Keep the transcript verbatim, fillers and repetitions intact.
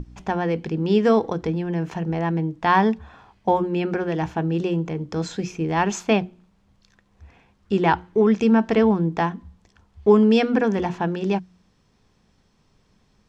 estaba deprimido o tenía una enfermedad mental o un miembro de la familia intentó suicidarse. Y la última pregunta, ¿un miembro de la familia